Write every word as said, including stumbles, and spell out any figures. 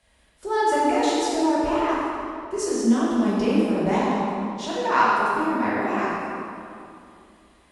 Floods and gushes fill our path. This is not my day for a bath. Shut it off for fear of my wrath.